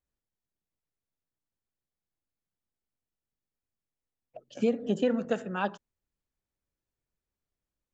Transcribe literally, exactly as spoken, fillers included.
كتير كتير متفق معاك.